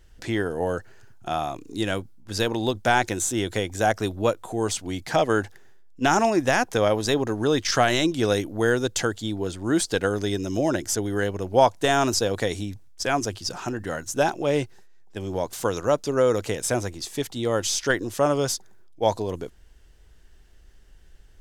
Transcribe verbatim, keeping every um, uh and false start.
here, or, um, you know, was able to look back and see, okay, exactly what course we covered. Not only that, though, I was able to really triangulate where the turkey was roosted early in the morning. So we were able to walk down and say, okay, he sounds like he's one hundred yards that way. Then we walk further up the road. Okay, it sounds like he's fifty yards straight in front of us. Walk a little bit